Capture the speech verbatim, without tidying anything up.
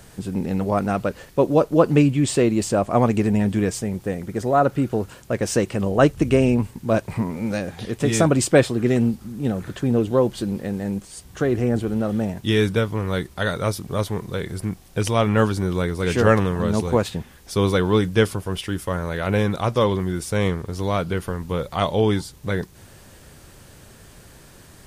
and, and whatnot. But but what what made you say to yourself, I want to get in there and do that same thing? Because a lot of people, like I say, can like the game, but it takes yeah. somebody special to get in, you know, between those ropes and, and, and trade hands with another man. Yeah, it's definitely like I got that's that's one, like it's, it's a lot of nervousness, like it's like sure. adrenaline rush, no like, question. So it's like really different from street fighting. Like I didn't, I thought it was gonna be the same. It's a lot different, but I always like.